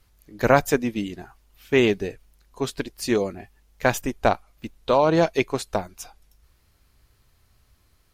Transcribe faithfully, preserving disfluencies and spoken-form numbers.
grazia divina, fede, costrizione, castità, vittoria e costanza.